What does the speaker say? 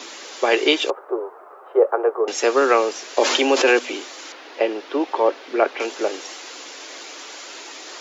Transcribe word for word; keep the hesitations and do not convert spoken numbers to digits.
By the age of two, she had undergone several rounds of chemotherapy and two cord blood transplants.